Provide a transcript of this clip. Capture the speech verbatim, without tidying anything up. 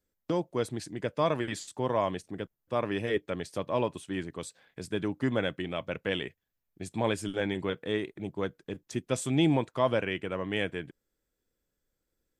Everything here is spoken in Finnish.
joukkueessa, mikä tarvii skoraamista, mikä tarvii heittämistä, sä oot aloitusviisikossa ja sä teet joku kymmenen pinnaa per peli. Niin sit mä olin silleen, niin kuin, että, ei, niin kuin, että, että sit tässä on niin monta kaveria, ketä mä mietin,